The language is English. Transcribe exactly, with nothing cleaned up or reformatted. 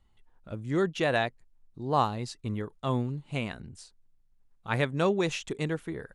of your Jeddak lies in your own hands. I have no wish to interfere.